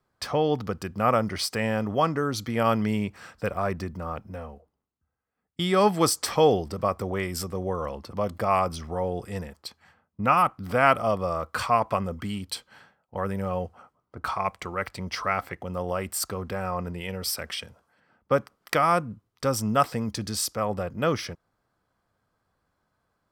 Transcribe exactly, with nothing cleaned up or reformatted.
told but did not understand, wonders beyond me that I did not know. Iyov was told about the ways of the world, about God's role in it, not that of a cop on the beat or, you know, the cop directing traffic when the lights go down in the intersection. But God does nothing to dispel that notion.